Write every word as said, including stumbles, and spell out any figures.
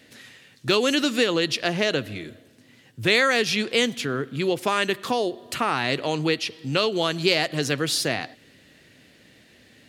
Go into the village ahead of you. There as you enter, you will find a colt tied on which no one yet has ever sat.